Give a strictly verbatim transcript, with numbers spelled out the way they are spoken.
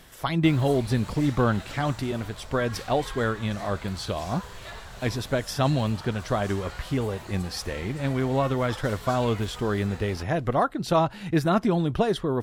finding holds in Cleburne County, and if it spreads elsewhere in Arkansas, I suspect someone's going to try to appeal it in the state, and we will otherwise try to follow this story in the days ahead. But Arkansas is not the only place where